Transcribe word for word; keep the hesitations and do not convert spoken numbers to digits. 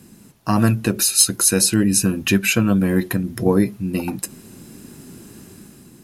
Amenhotep's successor is an Egyptian-American boy named